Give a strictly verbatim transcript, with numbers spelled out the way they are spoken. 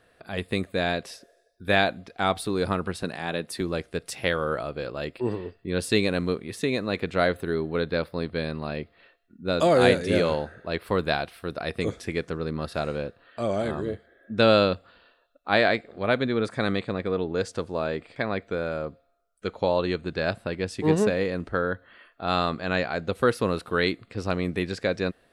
I think that that absolutely one hundred percent added to like the terror of it. Like, mm-hmm. you know, seeing it in a movie, seeing it in like a drive-through would have definitely been like the oh, yeah, ideal, yeah. like for that, for the, I think to get the really most out of it. Oh, I agree. Um, the, I, I, what I've been doing is kind of making like a little list of like, kind of like the, the quality of the death, I guess you could mm-hmm. say, and per, um, and I, I, the first one was great because I mean they just got done